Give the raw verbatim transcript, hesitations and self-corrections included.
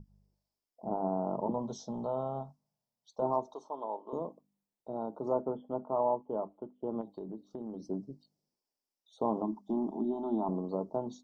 Ee, onun dışında işte hafta sonu oldu. Ee, kız arkadaşımla kahvaltı yaptık, yemek yedik, film izledik. Sonra bugün yeni uyandım zaten.